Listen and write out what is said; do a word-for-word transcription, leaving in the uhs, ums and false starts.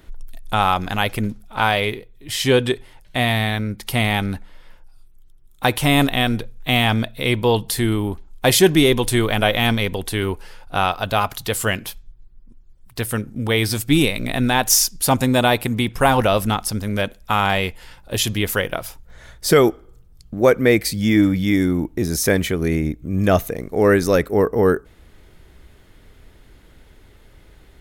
um, and I can, I should and can, I can and am able to, I should be able to, and I am able to uh, adopt different different ways of being, and that's something that I can be proud of, not something that I should be afraid of. So what makes you you is essentially nothing, or is like or or